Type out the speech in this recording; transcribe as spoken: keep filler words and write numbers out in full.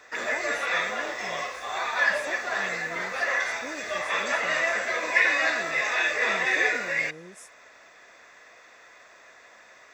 That is smart. And the second one is spiritual solutions. So